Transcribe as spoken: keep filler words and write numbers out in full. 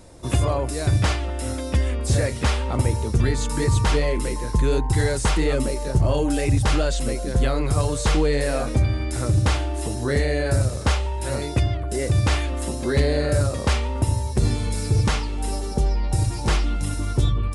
Before, yeah. Check it. I make the rich bitch beg, make the good girl still, make the old ladies blush, make the young hoes squeal. Huh. For real. Huh. Yeah. For real.